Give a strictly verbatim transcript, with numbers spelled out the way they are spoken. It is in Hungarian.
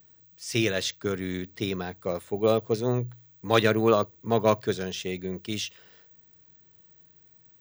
széles körű témákkal foglalkozunk, magyarul a maga a közönségünk is